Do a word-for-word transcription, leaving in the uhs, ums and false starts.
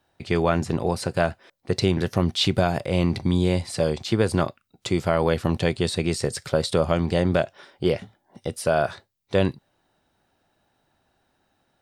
Tokyo ones in Osaka. The teams are from Chiba and Mie, so Chiba's not too far away from Tokyo, so I guess that's close to a home game. But yeah, it's uh don't